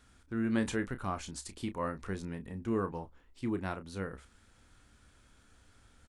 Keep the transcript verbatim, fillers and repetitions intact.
The rudimentary precautions to keep our imprisonment endurable he would not observe.